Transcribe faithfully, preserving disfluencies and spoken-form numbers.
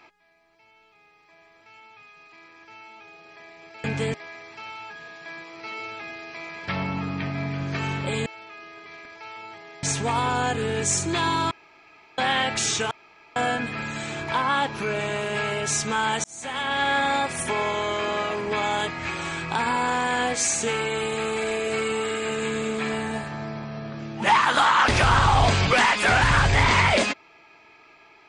Water, snow, action. I brace myself for what I see. Never go back around me.